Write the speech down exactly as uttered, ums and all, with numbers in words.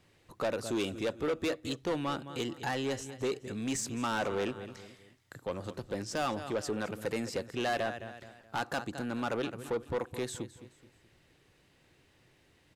buscar su identidad propia y toma el alias de Miss Marvel, que cuando nosotros pensábamos que iba a ser una referencia clara a Capitana Marvel, fue porque su